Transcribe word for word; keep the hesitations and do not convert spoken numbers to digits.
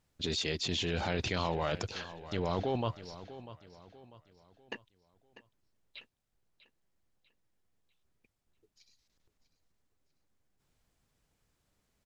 这些其实还是挺好玩的。你玩过吗？你玩过吗？你玩过吗？你玩过吗？你玩过吗？